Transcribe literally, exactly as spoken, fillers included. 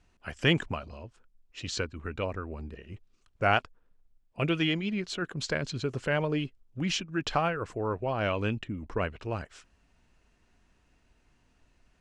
"I think, my love," she said to her daughter one day, "that, under the immediate circumstances of the family, we should retire for a while into private life."